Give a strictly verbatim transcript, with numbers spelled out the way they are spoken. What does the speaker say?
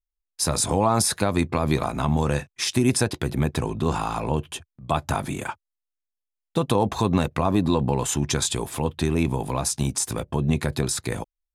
sa z Holandska vyplavila na more štyridsaťpäť metrov dlhá loď Batavia. Toto obchodné plavidlo bolo súčasťou flotily vo vlastníctve podnikateľského